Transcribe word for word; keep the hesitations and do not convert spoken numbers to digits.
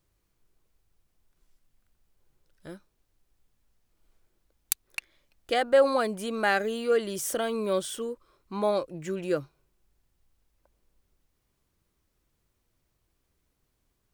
Kebe wandi Mario lisran nyosu mon Julio.